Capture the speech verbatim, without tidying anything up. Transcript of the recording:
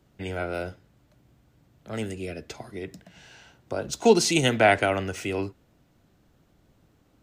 didn't even have a, I don't even think he had a target. But it's cool to see him back out on the field.